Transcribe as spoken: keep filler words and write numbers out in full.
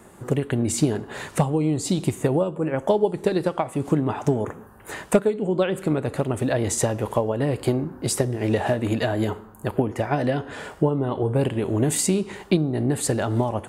طريق النسيان، فهو ينسيك الثواب والعقاب وبالتالي تقع في كل محظور، فكيده ضعيف كما ذكرنا في الآية السابقة. ولكن استمع إلى هذه الآية، يقول تعالى: وما أبرئ نفسي إن النفس لأمارة